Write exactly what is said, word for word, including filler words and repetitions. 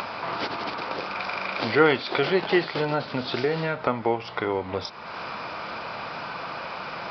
Джой, скажи численность населения Тамбовской области.